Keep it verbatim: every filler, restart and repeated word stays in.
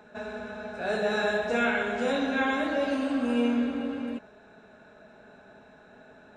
فلا تعجل عليهم